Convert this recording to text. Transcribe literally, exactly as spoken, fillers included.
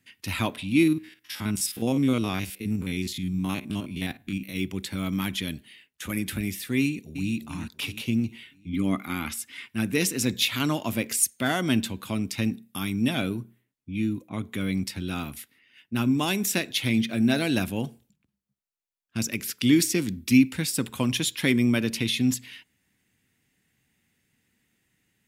to help you transform your life in ways you might not yet be able to imagine. twenty twenty-three, we are kicking your ass. Now, this is a channel of experimental content I know you are going to love. Now, Mindset Change Another Level has exclusive deeper subconscious training meditations